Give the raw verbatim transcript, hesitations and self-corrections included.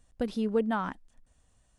But he would not.